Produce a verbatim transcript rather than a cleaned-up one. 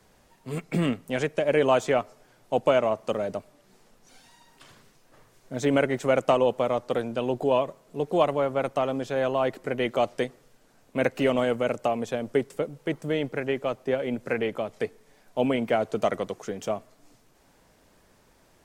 Ja sitten erilaisia operaattoreita. Esimerkiksi vertailuoperaattorit, niiden lukuarvojen vertailemiseen ja like-predikaatti, merkkijonojen vertaamiseen, between-predikaatti ja in-predikaatti omiin käyttötarkoituksiinsa.